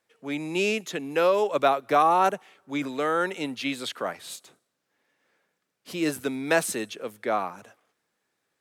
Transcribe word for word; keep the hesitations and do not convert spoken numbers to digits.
we need to know about God, we learn in Jesus Christ. He is the message of God.